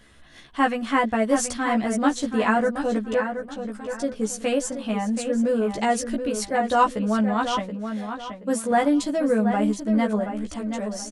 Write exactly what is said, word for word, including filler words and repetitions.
Having had by this time as much of the outer coat of dirt, his face and hands removed as could be scrubbed off in one washing, was led into the room by his benevolent protectress.